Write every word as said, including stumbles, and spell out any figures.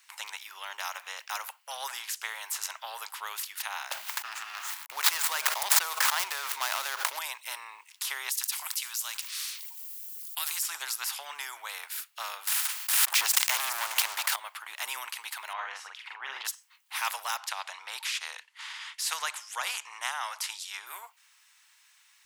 thing that you learned out of it, out of all the experiences and all the growth you've had. Mm-hmm. Which is like also kind of my other point and curious to talk to you is like, obviously there's this whole new wave of just anyone can become a producer, anyone can become an artist, like you can really just have a laptop and make shit. So like right now to you,